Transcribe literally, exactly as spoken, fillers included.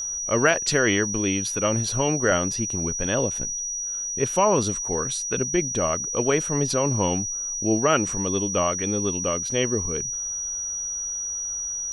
A rat terrier believes that on his home grounds he can whip an elephant. It follows, of course, that a big dog, away from his own home, will run from a little dog in the little dog's neighborhood.